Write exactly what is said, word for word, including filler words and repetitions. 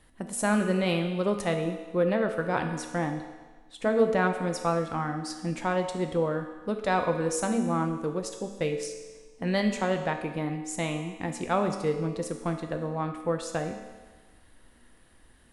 At the sound of the name, little Teddy, who had never forgotten his friend, struggled down from his father's arms and trotted to the door, looked out over the sunny lawn with a wistful face, and then trotted back again, saying, as he always did when disappointed at the longed-for sight,